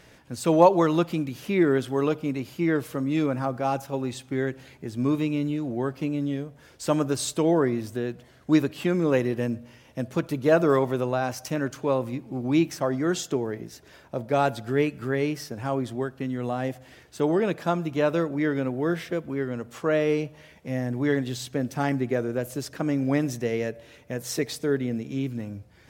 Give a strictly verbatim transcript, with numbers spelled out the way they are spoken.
And so what we're looking to hear is we're looking to hear from you and how God's Holy Spirit is moving in you, working in you. Some of the stories that we've accumulated and, and put together over the last ten or twelve weeks are your stories of God's great grace and how He's worked in your life. So we're going to come together. We are going to worship. We are going to pray. And we are going to just spend time together. That's this coming Wednesday at, at six thirty in the evening.